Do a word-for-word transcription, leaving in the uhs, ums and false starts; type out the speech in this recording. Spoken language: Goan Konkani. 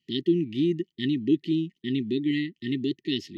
तातूंत गीद आनी बकी आनी बगळे आनी बदकां आसलीं.